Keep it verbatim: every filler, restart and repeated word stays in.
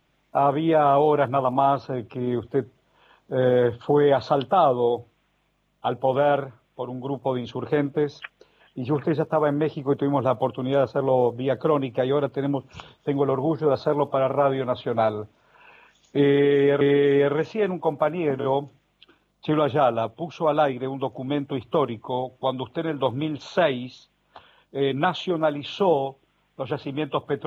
Había horas nada más eh, que usted eh, fue asaltado al poder por un grupo de insurgentes y yo usted ya estaba en México y tuvimos la oportunidad de hacerlo vía crónica y ahora tenemos tengo el orgullo de hacerlo para Radio Nacional. Eh, eh, recién un compañero, Chelo Ayala, puso al aire un documento histórico cuando usted en el dos mil seis eh, nacionalizó los yacimientos petroleros